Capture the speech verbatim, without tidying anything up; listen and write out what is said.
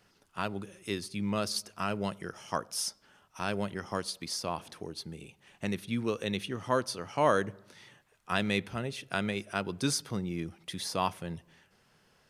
I will, is you must, I want your hearts. I want your hearts to be soft towards me. And if you will, and if your hearts are hard, I may punish, I may, I will discipline you to soften